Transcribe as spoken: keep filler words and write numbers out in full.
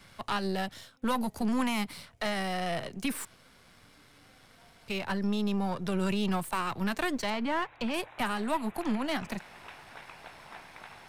al luogo comune eh, di che al minimo dolorino fa una tragedia, e al luogo comune altrettanto